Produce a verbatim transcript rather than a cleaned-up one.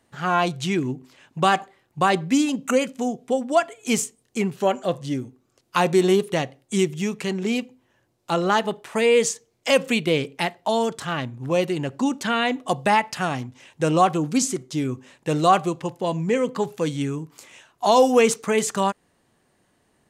hide you, but by being grateful for what is in front of you. I believe that if you can live a life of praise every day at all times, whether in a good time or bad time, the Lord will visit you. The Lord will perform miracles for you. Always praise God.